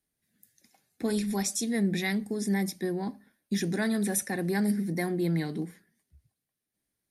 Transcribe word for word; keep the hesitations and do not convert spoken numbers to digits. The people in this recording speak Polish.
"Po ich właściwym brzęku znać było, iż bronią zaskarbionych w dębie miodów."